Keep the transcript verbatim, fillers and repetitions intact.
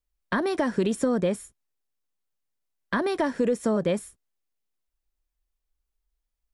雨が降りそうです。雨が降るそうです。